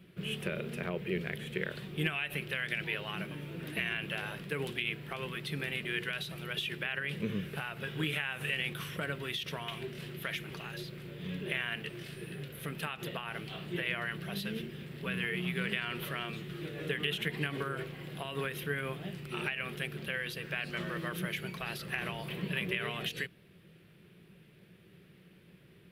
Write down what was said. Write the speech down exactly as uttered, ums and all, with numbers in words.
to, to help you next year? You know, I think there are going to be a lot of them, and uh, there will be probably too many to address on the rest of your battery, mm-hmm. uh, but we have an incredibly strong freshman class, and from top to bottom, they are impressive. Whether you go down from their district number all the way through, I don't think that there is a bad member of our freshman class at all. I think they are all extremely